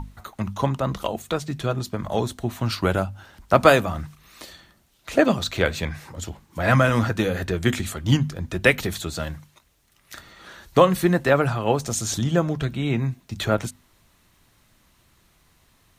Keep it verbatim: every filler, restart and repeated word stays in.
und kommt dann drauf, dass die Turtles beim Ausbruch von Shredder dabei waren. Cleveres Kerlchen. Also meiner Meinung nach hätte er, hätte er wirklich verdient, ein Detective zu sein. Don findet derweil heraus, dass das lila Mutagen die Turtles